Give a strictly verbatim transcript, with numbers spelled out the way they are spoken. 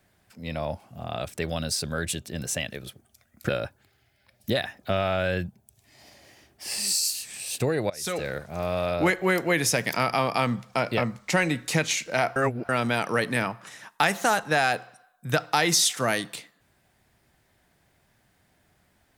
you know, uh, if they want to submerge it in the sand. It was, uh, yeah. Uh, story-wise so, there. Uh, wait, wait, wait a second. I, I, I'm I, yeah. I'm trying to catch at where I'm at right now. I thought that the ice strike